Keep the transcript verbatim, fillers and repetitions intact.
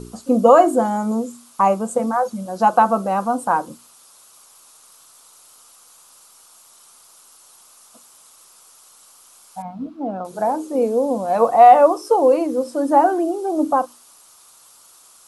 Acho que em dois anos, aí você imagina, já estava bem avançado. É, é o Brasil, é, o- é o SUS, o SUS é lindo no papel.